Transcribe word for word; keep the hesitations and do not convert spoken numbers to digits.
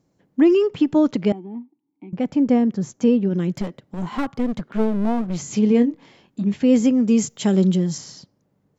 Bringing people together and getting them to stay united will help them to grow more resilient in facing these challenges.